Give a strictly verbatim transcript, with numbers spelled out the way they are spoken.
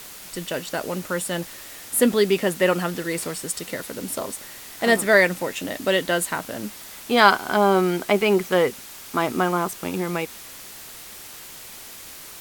to judge that one person simply because they don't have the resources to care for themselves. And that's very unfortunate, but it does happen. Yeah, um, I think that my, my last point here might